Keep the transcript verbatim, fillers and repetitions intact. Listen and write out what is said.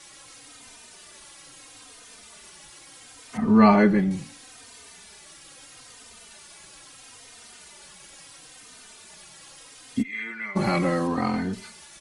arriving you know how to arrive.